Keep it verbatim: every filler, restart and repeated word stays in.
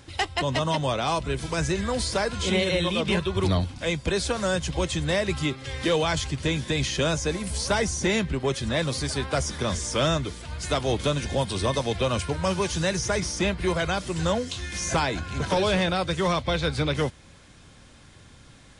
estão dando uma moral pra ele, mas ele não sai do time. Ele é, é líder do grupo. Não. É impressionante. O Botinelli, que eu acho que tem, tem chance, ele sai sempre, o Botinelli, não sei se ele tá se cansando, se tá voltando de contusão, tá voltando aos poucos, mas o Botinelli sai sempre e o Renato não sai. Falou em Renato aqui, o rapaz tá dizendo aqui,